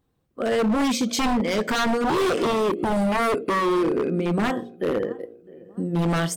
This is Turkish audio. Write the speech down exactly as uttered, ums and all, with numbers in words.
E, bu iş için e, Kanuni e, ünlü e, mimar e, Mimar